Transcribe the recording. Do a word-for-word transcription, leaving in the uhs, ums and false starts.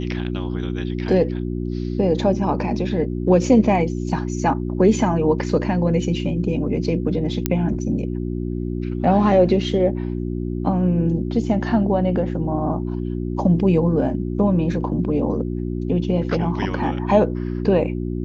一看，那我回头再去看一看。对的，超级好看。就是我现在想想回想我所看过那些悬疑电影，我觉得这部真的是非常经典。然后还有就是，嗯，之前看过那个什么恐怖游轮，中文名是恐怖游轮，因为这也非常好看。还有对。